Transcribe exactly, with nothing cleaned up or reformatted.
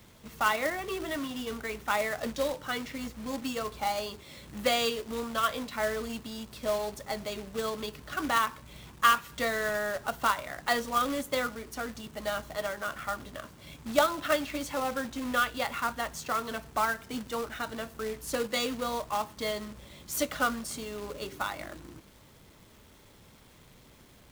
fire and even a medium grade fire, adult pine trees will be okay. They will not entirely be killed, and they will make a comeback after a fire, as long as their roots are deep enough and are not harmed enough. Young pine trees, however, do not yet have that strong enough bark. They don't have enough roots, so they will often succumb to a fire.